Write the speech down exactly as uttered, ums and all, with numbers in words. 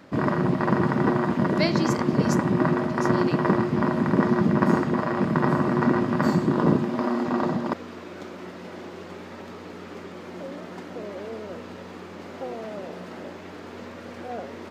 Veggies at least he's eating.